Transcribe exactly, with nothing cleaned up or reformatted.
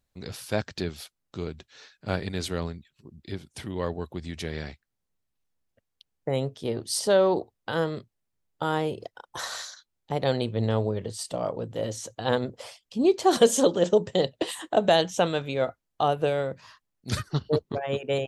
effective good uh, in Israel, and if, through our work with U J A. Thank you. So um, I I don't even know where to start with this. Um, can you tell us a little bit about some of your other writing